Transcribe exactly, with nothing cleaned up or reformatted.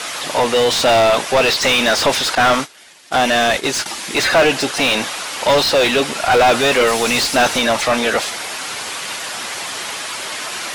all those uh, water stain and soft scum, and uh, it's it's harder to clean. Also, it looks a lot better when it's nothing in front of your